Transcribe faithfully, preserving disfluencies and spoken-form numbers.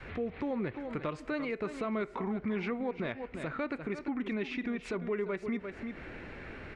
полтонны. В Татарстане это самое крупное животное. Сахатых в республике насчитывается более восьми